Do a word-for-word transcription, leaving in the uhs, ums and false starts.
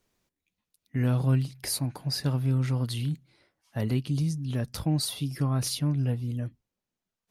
Leurs reliques sont conservées aujourd'hui à l'église de la Transfiguration de la ville.